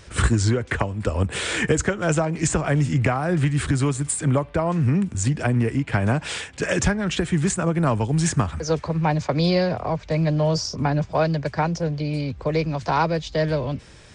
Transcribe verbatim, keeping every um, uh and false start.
Friseur-Countdown. Jetzt könnte man ja sagen, ist doch eigentlich egal, wie die Frisur sitzt im Lockdown. Hm, sieht einen ja eh keiner. Tanja und Steffi wissen aber genau, warum sie es machen. Also kommt meine Familie auf den Genuss, meine Freunde, Bekannte, die Kollegen auf der Arbeitsstelle und